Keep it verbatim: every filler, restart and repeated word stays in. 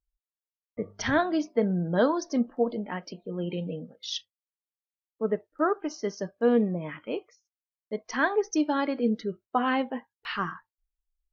The tongue is the most important articulate in English. For the purposes of phonetics, the tongue is divided into five parts.